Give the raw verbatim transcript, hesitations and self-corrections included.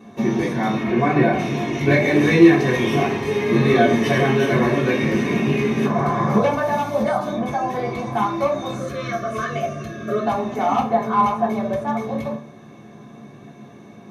Beckham, cuman ya black and grey-nya saya susah, jadi ya saya ngambil temanya black and grey. Bukan perkara mudah untuk bisa memiliki status khususnya yang permanen, perlu tanggung jawab dan alasan yang besar untuk